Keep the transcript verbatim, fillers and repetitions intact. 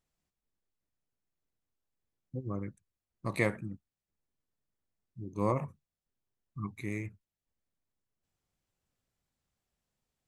Bogor. Oke, oke. Bogor. Oke.